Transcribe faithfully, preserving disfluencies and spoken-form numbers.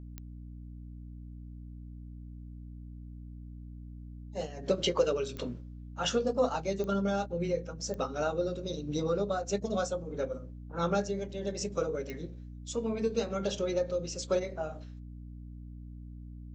হ্যাঁ, একদম ঠিক কথা বলেছো তুমি। আসলে দেখো, আগে যখন আমরা মুভি দেখতাম, সে বাংলা বলো তুমি হিন্দি বলো বা যে কোনো ভাষার মুভিটা বলো, কারণ আমরা যে ট্রেন্ডটা বেশি ফলো করে থাকি, সব মুভিতে তো এমন একটা স্টোরি থাকতো, বিশেষ করে